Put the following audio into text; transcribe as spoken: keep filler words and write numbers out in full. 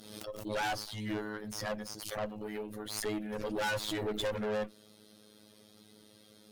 last year, and sadness is probably overstated, but last year with Kevin Durant